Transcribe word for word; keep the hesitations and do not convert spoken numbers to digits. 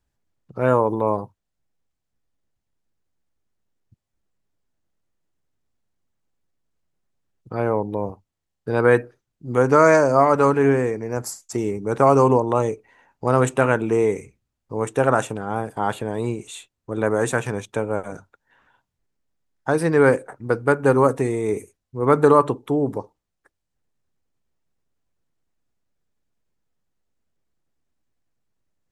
ايوه والله. ايوه والله. انا بقيت بقيت اقعد اقول إيه لنفسي، بقيت اقعد اقول والله، وانا بشتغل ليه؟ هو بشتغل عشان أع... عشان اعيش ولا بعيش عشان اشتغل؟ حاسس اني ب... بتبدل وقت، ببدل وقت بطوبة.